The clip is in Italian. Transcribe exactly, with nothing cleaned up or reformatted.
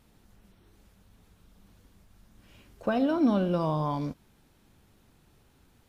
Quello non l'ho